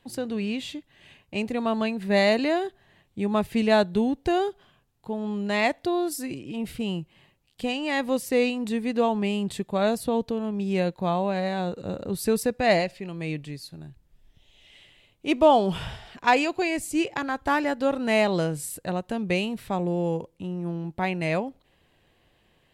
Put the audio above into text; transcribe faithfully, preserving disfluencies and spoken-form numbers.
um sanduíche entre uma mãe velha e uma filha adulta com netos, enfim, quem é você individualmente, qual é a sua autonomia, qual é a, a, o seu C P F no meio disso, né? E, bom, aí eu conheci a Natália Dornelas, ela também falou em um painel